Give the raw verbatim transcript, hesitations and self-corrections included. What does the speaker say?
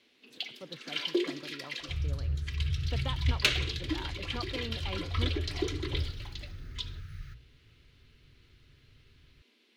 for the sake of somebody else's feelings. But that's not what this is about. It's not being a